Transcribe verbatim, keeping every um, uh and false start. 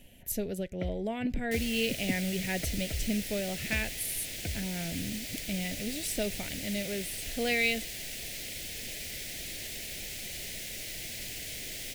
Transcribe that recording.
So it was like a little lawn party, and we had to make tinfoil hats, um, and it was just so fun, and it was hilarious.